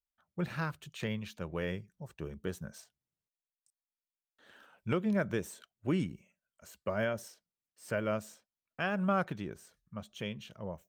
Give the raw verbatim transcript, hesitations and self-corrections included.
will have to change their way of doing business. Looking at this, we, as buyers, sellers, and marketeers, must change our